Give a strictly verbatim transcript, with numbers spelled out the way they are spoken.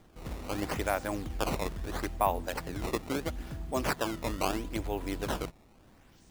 A universidade é um processo principal desta infraestrutura, onde estão também envolvidas